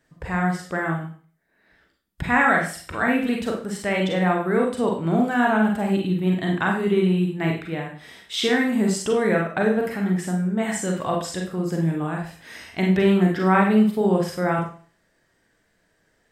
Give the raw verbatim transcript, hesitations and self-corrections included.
Paris Brown. Paris bravely took the stage at our Real Talk Nō Ngā Rangatahi event in Ahuriri, Napier, sharing her story of overcoming some massive obstacles in her life and being a driving force for our